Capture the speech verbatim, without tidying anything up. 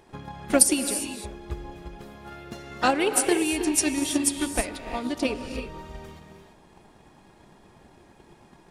Procedure. Arrange the reagent solutions prepared on the table.